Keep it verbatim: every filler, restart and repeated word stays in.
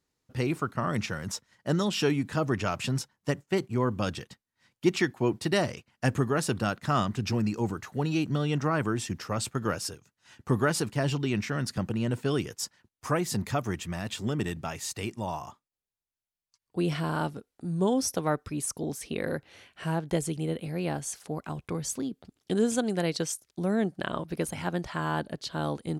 Pay for car insurance, and they'll show you coverage options that fit your budget. Get your quote today at Progressive dot com to join the over twenty-eight million drivers who trust Progressive. Progressive Casualty Insurance Company and Affiliates. Price and coverage match limited by state law. We have most of our preschools here have designated areas for outdoor sleep. And this is something that I just learned now because I haven't had a child in